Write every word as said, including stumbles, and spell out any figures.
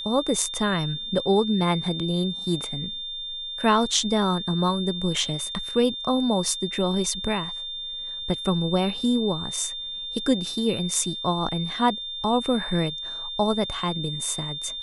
All this time the old man had lain hidden, crouched down among the bushes, afraid almost to draw his breath. But from where he was, he could hear and see all, and had overheard all that had been said.